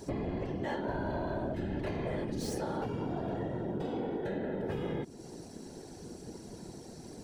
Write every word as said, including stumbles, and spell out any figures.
Now and it's